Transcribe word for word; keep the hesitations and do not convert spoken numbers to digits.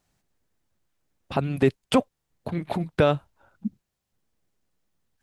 반대쪽 쿵쿵 따.